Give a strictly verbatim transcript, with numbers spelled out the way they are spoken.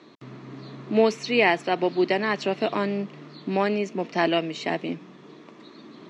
مسری است و با بودن اطراف آن ما نیز مبتلا میشویم.